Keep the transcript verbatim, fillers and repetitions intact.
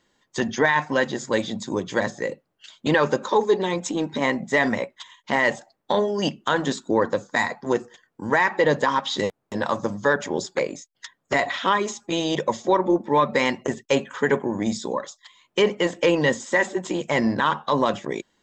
to draft legislation to address it. You know, the COVID nineteen pandemic has only underscored the fact, with rapid adoption of the virtual space, that high-speed, affordable broadband is a critical resource. It is a necessity and not a luxury.